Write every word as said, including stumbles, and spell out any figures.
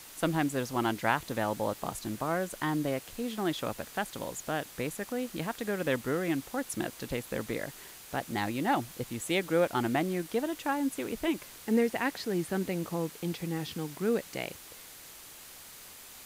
Sometimes there's one on draft available at Boston bars, and they occasionally show up at festivals, but basically, you have to go to their brewery in Portsmouth to taste their beer. But now you know. If you see a gruit on a menu, give it a try and see what you think. And there's actually something called International Gruit Day.